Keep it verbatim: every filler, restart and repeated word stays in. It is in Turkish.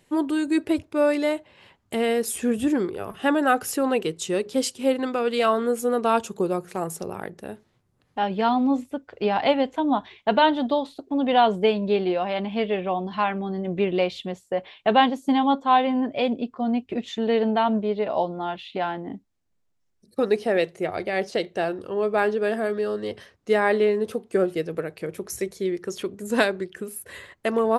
O duyguyu pek böyle e, sürdürmüyor. Hemen aksiyona geçiyor. Keşke Harry'nin böyle yalnızlığına daha çok odaklansalardı. Ya yalnızlık ya evet ama ya bence dostluk bunu biraz dengeliyor. Yani Harry, Ron, Hermione'nin birleşmesi. Ya bence sinema tarihinin en ikonik üçlülerinden biri onlar yani. Konuk evet ya gerçekten ama bence böyle Hermione diğerlerini çok gölgede bırakıyor. Çok zeki bir kız, çok güzel bir kız. Emma